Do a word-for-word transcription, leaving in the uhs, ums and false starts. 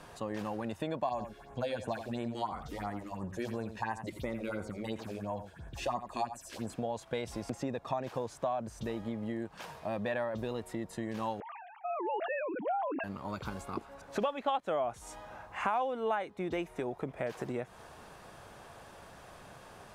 So, you know, when you think about players like Neymar, yeah, you know, dribbling past defenders and making, you know, sharp cuts in small spaces, you see the conical studs, they give you a better ability to, you know, and all that kind of stuff. So Bobby Carter asks, how light do they feel compared to the F